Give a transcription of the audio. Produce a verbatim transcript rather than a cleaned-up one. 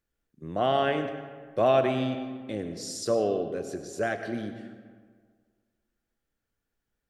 Mind, body, and soul. That's exactly